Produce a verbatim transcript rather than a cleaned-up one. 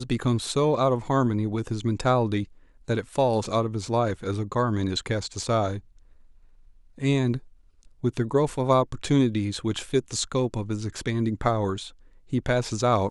becomes so out of harmony with his mentality that it falls out of his life as a garment is cast aside. And, with the growth of opportunities which fit the scope of his expanding powers, he passes out